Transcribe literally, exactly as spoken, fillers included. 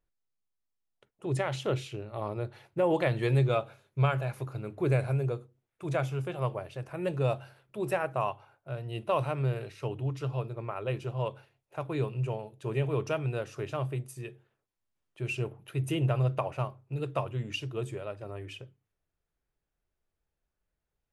度假设施啊，那那我感觉那个马尔代夫可能贵在它那个度假设施非常的完善，它那个度假岛，呃，你到他们首都之后，那个马累之后，它会有那种酒店会有专门的水上飞机，就是会接你到那个岛上，那个岛就与世隔绝了，相当于是。